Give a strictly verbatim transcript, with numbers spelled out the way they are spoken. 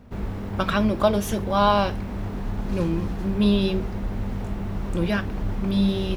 บางครั้งหนูก็รู้สึกว่าหนูมีหนูอยากมี